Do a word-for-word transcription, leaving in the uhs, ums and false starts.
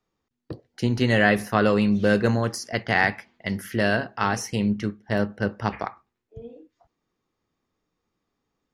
Tintin arrives following Bergamotte's attack, and Fleur asks him to help her papa.